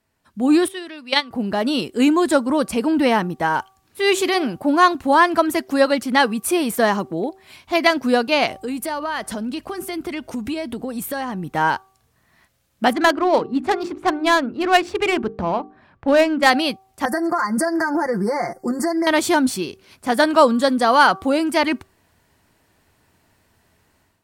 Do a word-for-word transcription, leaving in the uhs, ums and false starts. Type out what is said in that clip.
모유 수유를 위한 공간이 의무적으로 제공돼야 합니다. 수유실은 공항 보안 검색 구역을 지나 위치해 있어야 하고 해당 구역에 의자와 전기 콘센트를 구비해 두고 있어야 합니다. 마지막으로 이천이십삼년 일월 십일일부터 보행자 및 자전거 안전 강화를 위해 운전면허 시험 시 자전거 운전자와 보행자를